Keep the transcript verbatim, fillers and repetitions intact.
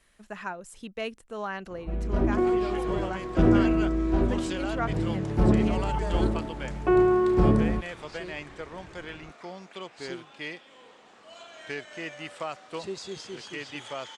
of the house, he begged the landlady to look after those who were left behind, but she interrupted him. Sì, no, l'arbitro ha fatto bene. Va bene, va bene a interrompere l'incontro perché, perché di fatto, sì, sì, sì, perché sì, di sì. fatto